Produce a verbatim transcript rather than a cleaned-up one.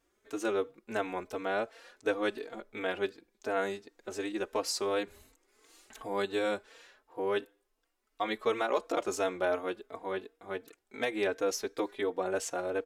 az előbb nem mondtam el, de hogy, mert hogy talán így azért így ide passzol, hogy, hogy amikor már ott tart az ember, hogy, hogy, hogy megélte azt, hogy Tokióban leszáll a